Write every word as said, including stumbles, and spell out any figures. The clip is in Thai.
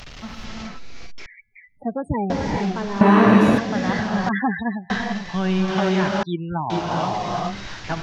แล้วก็ใส่ปลาร้าปลาร้าเฮ้ยเธออยากกินหรอ